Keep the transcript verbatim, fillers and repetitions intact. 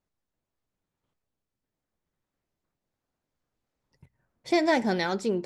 现在可能要进